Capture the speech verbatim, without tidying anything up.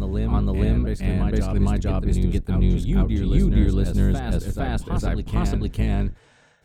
the limb, on the limb, basically, my, basically job my job is to get the news out to you, dear listeners, as fast as I possibly can.